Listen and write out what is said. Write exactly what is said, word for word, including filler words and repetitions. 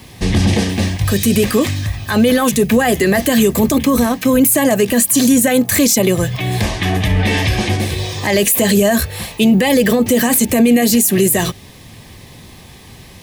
Côté déco, un mélange de bois et de matériaux contemporains pour une salle avec un style design très chaleureux. À l'extérieur, une belle et grande terrasse est aménagée sous les arbres.